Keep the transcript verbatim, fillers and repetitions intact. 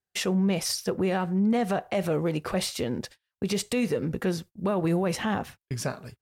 myths that we have never, ever really questioned. We just do them because, well, we always have. Exactly.